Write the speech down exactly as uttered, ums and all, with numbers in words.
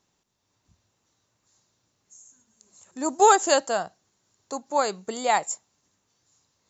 любовь это тупой блядь